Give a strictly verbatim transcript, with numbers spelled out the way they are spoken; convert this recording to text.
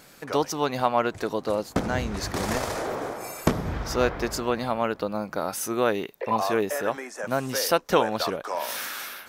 ドツボにはまるってことはないんですけどね。そうやってツボにはまるとなんかすごい面白いですよ。何にしたっても面白い。